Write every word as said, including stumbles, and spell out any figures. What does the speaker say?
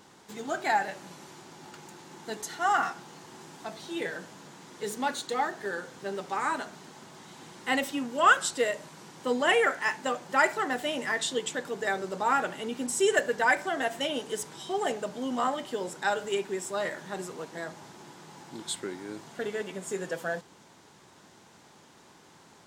if you look at it, the top up here is much darker than the bottom. And if you watched it, the layer, the dichloromethane actually trickled down to the bottom. And you can see that the dichloromethane is pulling the blue molecules out of the aqueous layer. How does it look now? Looks pretty good. Pretty good. You can see the difference.